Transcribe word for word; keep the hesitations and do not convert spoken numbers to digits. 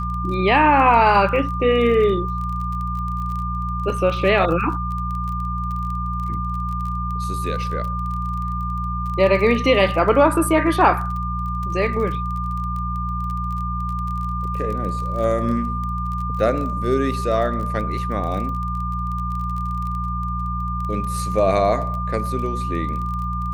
Ja, richtig. Das war schwer, oder? Das ist sehr schwer. Ja, da gebe ich dir recht. Aber du hast es ja geschafft. Sehr gut. Okay, nice. Ähm, dann würde ich sagen, fange ich mal an. Und zwar kannst du loslegen.